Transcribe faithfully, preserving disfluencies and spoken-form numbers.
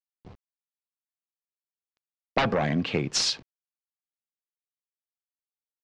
by Brian Cates.